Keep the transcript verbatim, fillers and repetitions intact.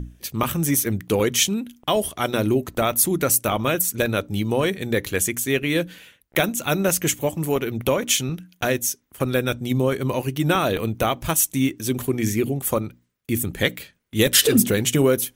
machen sie es im Deutschen auch analog dazu, dass damals Leonard Nimoy in der Classic-Serie ganz anders gesprochen wurde im Deutschen als von Leonard Nimoy im Original. Und da passt die Synchronisierung von Ethan Peck jetzt Stimmt. in Strange New Worlds